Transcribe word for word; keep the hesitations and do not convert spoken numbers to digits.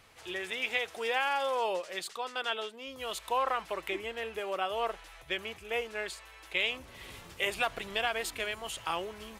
Les dije, cuidado, escondan a los niños, corran porque viene el devorador de mid laners. Kayn, es la primera vez que vemos a un